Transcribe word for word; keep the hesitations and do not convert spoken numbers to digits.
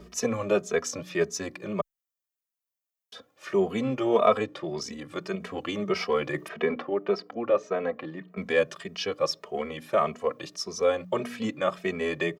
siebzehnhundertsechsundvierzig in Madrid. Florindo Aretosi wird in Turin beschuldigt, für den Tod des Bruders seiner geliebten Beatrice Rasponi verantwortlich zu sein und flieht nach Venedig,